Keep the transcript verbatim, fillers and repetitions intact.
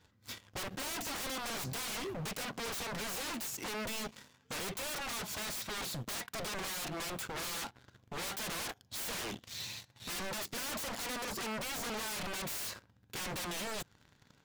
When plants of animals die, decomposition results in the return of phosphorus back to the environment via water or soil. And these plants and animals in these environments can then use